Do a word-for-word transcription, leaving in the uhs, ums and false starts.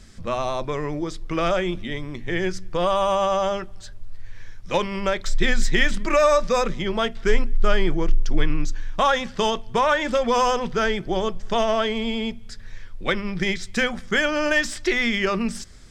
Barber was playing his part. The next is his brother, you might think they were twins. I thought by the world they would fight, when these two Philistines